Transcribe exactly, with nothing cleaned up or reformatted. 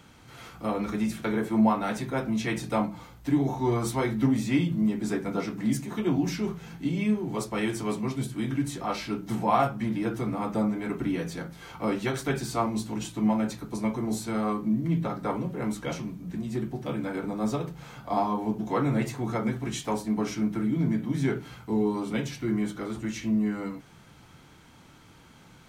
Находите фотографию Монатика, отмечайте там трех своих друзей, не обязательно даже близких или лучших, и у вас появится возможность выиграть аж два билета на данное мероприятие. Я, кстати, сам с творчеством Монатика познакомился не так давно, прямо скажем, до недели полторы, наверное, назад. А вот буквально на этих выходных прочитал с ним большое интервью на «Медузе». Знаете, что имею сказать? Очень...